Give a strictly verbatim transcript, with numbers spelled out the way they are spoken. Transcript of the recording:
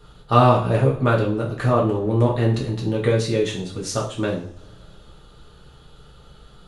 Ah, I hope, madam, that the cardinal will not enter into negotiations with such men.